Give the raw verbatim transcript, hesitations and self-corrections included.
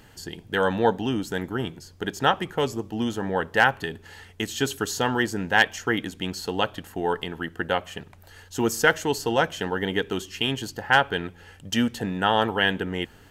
See, there are more blues than greens, but it's not because the blues are more adapted, it's just for some reason that trait is being selected for in reproduction. So with sexual selection, we're going to get those changes to happen due to non-random mating.